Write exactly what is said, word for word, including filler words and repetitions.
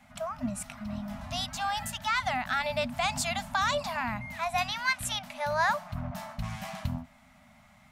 Dawn is coming. They join together on an adventure to find her. Has anyone seen Pillow?